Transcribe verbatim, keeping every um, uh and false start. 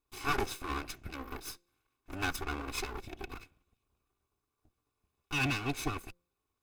Health for entrepreneurs, and that's what I want to share with you today. I'm Alex Schaffner.